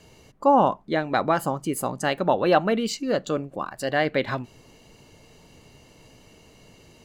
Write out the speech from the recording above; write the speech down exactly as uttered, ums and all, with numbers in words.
ก็ยังแบบว่าสองจิตสองใจก็บอกว่ายังไม่ได้เชื่อจนกว่าจะได้ไปทำ